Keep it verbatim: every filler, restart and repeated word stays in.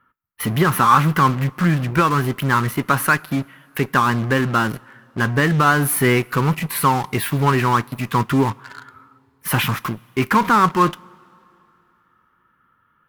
C'est bien, ça rajoute un, du plus, du beurre dans les épinards, mais c'est pas ça qui fait que tu auras une belle base. La belle base, c'est comment tu te sens, et souvent les gens à qui tu t'entoures, ça change tout. Et quand tu as un pote